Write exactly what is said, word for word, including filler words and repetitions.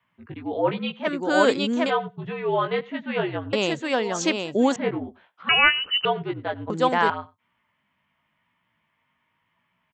그리고 어린이 캠프, 그리고 어린이 캠프 구조요원의 최소 연령이 최소 연령이 십오 세로 구정된다는 겁니다.